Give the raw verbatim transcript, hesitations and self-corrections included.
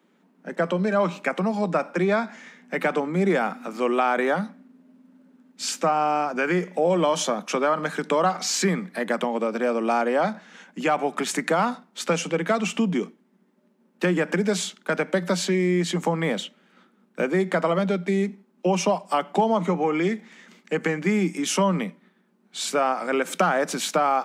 εκατομμύρια, όχι, εκατόν ογδόντα τρία εκατομμύρια δολάρια, στα, δηλαδή όλα όσα ξοδεύαν μέχρι τώρα, συν εκατόν ογδόντα τρία δολάρια, για αποκλειστικά στα εσωτερικά του στούντιο και για τρίτες κατ' επέκταση συμφωνίες. Δηλαδή καταλαβαίνετε ότι όσο ακόμα πιο πολύ επενδύει η Sony στα λεφτά, έτσι, στα